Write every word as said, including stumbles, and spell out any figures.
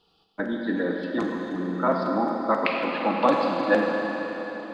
Водителя с кем коммуникации могут так вот толчком пальцем взять